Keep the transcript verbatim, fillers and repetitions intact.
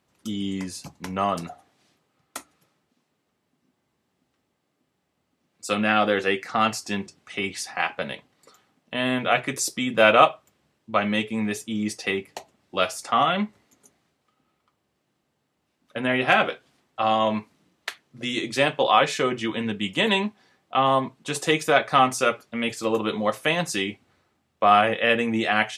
is none. So now there's a constant pace happening. And I could speed that up by making this ease take less time. And there you have it. Um, the example I showed you in the beginning um, just takes that concept and makes it a little bit more fancy by adding the action